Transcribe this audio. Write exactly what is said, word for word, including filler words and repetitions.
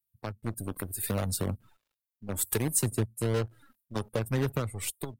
подпитывать как-то финансово. Но в тридцать это... Вот так я спрашиваю, что